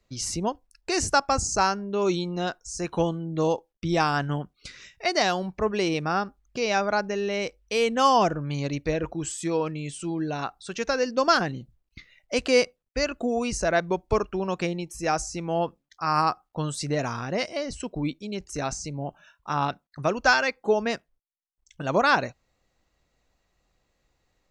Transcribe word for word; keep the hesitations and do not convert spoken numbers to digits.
che sta passando in secondo piano ed è un problema che avrà delle enormi ripercussioni sulla società del domani e che per cui sarebbe opportuno che iniziassimo a considerare e su cui iniziassimo a valutare come lavorare.